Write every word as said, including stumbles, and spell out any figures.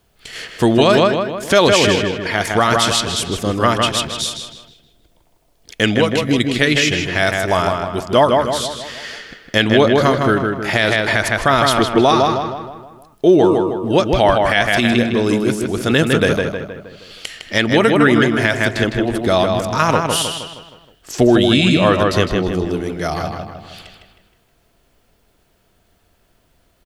For what, For what fellowship, fellowship hath righteousness with unrighteousness? And what, and what communication hath light with darkness? And, and what, what concord hath, hath Christ with Belial? Or what part hath he that believeth with an infidel? And what agreement hath the temple of God with idols? For ye are the temple of the living God.